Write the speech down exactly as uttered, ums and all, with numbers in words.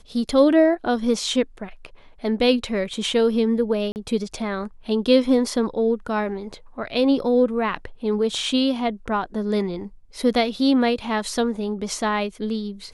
He told her of his shipwreck and begged her to show him the way to the town and give him some old garment or any old wrap in which she had brought the linen, so that he might have something besides leaves